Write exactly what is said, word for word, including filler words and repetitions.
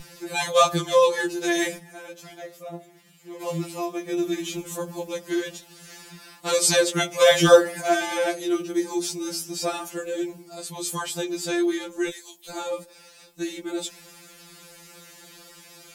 And I welcome you all here today at Trinity Family on the topic innovation for public good. And I say it's a great pleasure, uh, you know, to be hosting this this afternoon. I suppose first thing to say, we had really hoped to have the Minister